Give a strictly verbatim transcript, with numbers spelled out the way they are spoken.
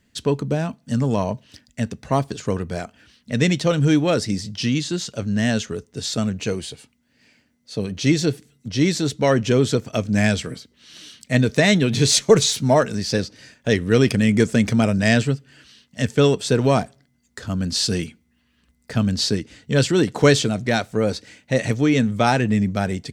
spoke about in the law and the prophets wrote about. And then he told him who he was. He's Jesus of Nazareth, the son of Joseph. So Jesus, Jesus bar Joseph of Nazareth. And Nathanael just sort of smart. He says, hey, really, can any good thing come out of Nazareth? And Philip said what? Come and see. Come and see. You know, it's really a question I've got for us. Have we invited anybody to